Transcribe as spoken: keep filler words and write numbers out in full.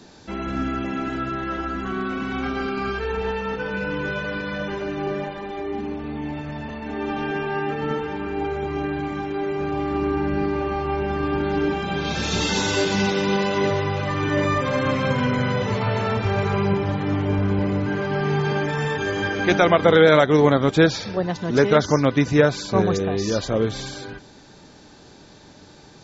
¿Qué tal, Marta Rivera de la Cruz? Buenas noches. Buenas noches. Letras con noticias. ¿Cómo eh, estás? Ya sabes